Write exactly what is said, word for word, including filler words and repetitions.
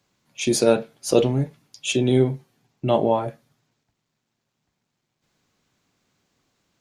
she said, suddenly, she knew not why.